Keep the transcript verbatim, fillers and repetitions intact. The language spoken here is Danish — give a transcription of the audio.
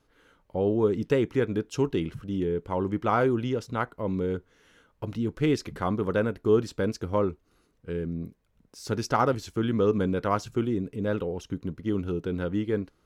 Og øh, i dag bliver den lidt todelt, fordi øh, Paolo, vi plejer jo lige at snakke om, øh, om de europæiske kampe, hvordan er det gået de spanske hold. Øhm, så det starter vi selvfølgelig med, men øh, der var selvfølgelig en, en alt overskyggende begivenhed den her weekend.